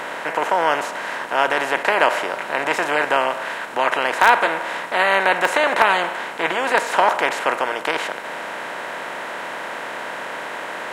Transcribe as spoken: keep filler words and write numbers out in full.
and performance, uh, there is a trade-off here, and this is where the bottlenecks happen. And at the same time, it uses sockets for communication.